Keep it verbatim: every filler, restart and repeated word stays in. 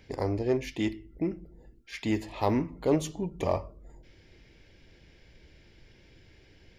In anderen Städten steht Hamm ganz gut da.